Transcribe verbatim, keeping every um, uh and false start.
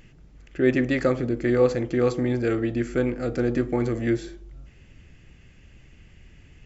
Creativity comes with the chaos and chaos means there will be different alternative points of views